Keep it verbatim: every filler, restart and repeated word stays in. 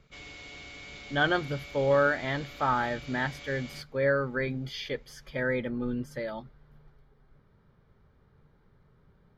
None of the four and five masted square-rigged ships carried a moonsail.